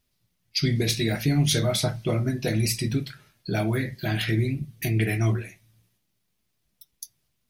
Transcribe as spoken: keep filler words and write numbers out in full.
Su investigación se basa actualmente en el Institut Laue-Langevin en Grenoble.